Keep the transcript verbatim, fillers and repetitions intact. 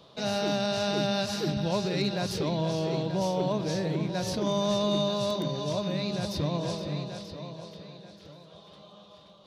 وويلتو وويلتو وويلتو